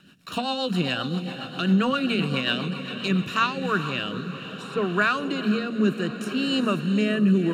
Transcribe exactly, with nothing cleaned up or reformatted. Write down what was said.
called him, anointed him, empowered him, surrounded him with a team of men who were